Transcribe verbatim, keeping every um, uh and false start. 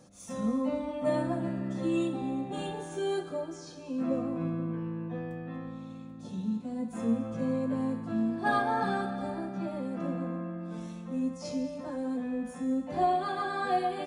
そんな君に少しも気がつけなかったけど一番伝え